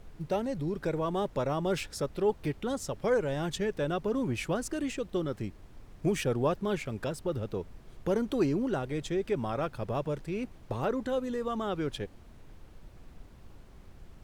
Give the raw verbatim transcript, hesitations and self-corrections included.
ચિંતાને દૂર કરવામાં પરામર્શ સત્રો કેટલાં સફળ રહ્યાં છે તેના પર હું વિશ્વાસ કરી શકતો નથી. હું શરૂઆતમાં શંકાસ્પદ હતો, પરંતુ એવું લાગે છે કે મારા ખભા પરથી ભાર ઉઠાવી લેવામાં આવ્યો છે.